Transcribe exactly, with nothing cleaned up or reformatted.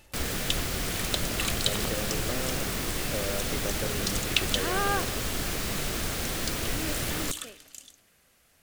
Dan jangan lupa uh, ditonton video saya.